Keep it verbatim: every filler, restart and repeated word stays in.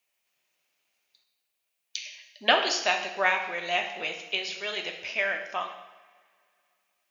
Notice that the graph we're left with is really the parent function